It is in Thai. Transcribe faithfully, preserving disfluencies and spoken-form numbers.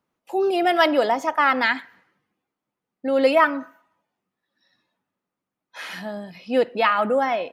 พรุ่งนี้เป็นวันหยุดราชการนะรู้หรือยังเออหยุดยาวด้วย